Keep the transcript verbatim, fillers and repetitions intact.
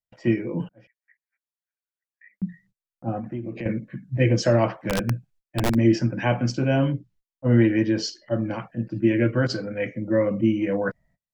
too. Um, people can they can start off good, and then maybe something happens to them, or maybe they just are not meant to be a good person, and they can grow and be a worse